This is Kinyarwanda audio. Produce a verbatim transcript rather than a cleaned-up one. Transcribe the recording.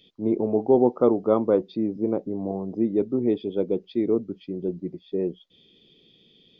Ni umugoboka rugamba yaciye izina impunzi, yaduhesheje agaciro, dushinjagira isheja.